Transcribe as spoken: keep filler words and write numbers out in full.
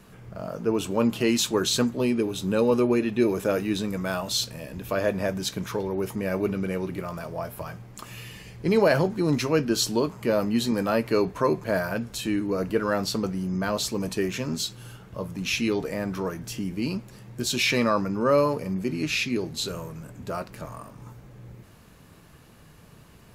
Uh, there was one case where simply there was no other way to do it without using a mouse, and if I hadn't had this controller with me, I wouldn't have been able to get on that Wi-Fi. Anyway, I hope you enjoyed this look um, using the Nyko ProPad to uh, get around some of the mouse limitations of the Shield Android T V. This is Shane R. Monroe, NVIDIA Shield Zone dot com.